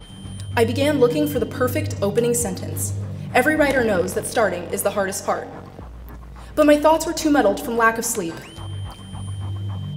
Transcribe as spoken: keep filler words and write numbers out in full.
I began looking for the perfect opening sentence. Every writer knows that starting is the hardest part. But my thoughts were too muddled from lack of sleep.